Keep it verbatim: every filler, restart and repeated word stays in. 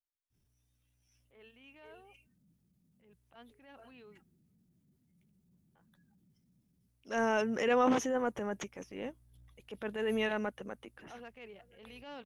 El hígado, el páncreas, uy, uy. Ah, era más fácil de matemáticas, ¿sí? Eh? Es que perder de miedo a matemáticas. O sea, quería el hígado, el